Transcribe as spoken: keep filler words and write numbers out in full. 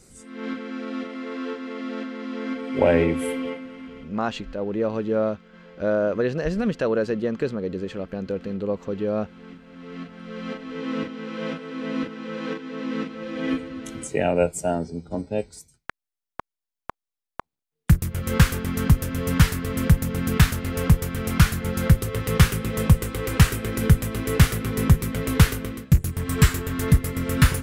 Wave. Másik teória, hogy a, vagy ez, ez nem is teória, ez egy ilyen közmegegyezés alapján történt dolog, hogy a... Let's see how that sounds in context.